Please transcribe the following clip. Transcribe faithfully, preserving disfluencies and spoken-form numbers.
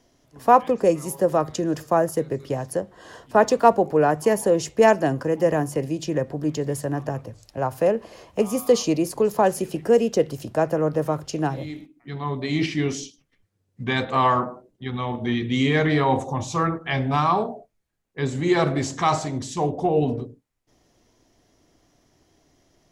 Faptul că există vaccinuri false pe piață face ca populația să își piardă încrederea în serviciile publice de sănătate. La fel, există și riscul falsificării certificatelor de vaccinare. You know, the issues that are, you know, the, the area of concern, and now, as we are discussing so-called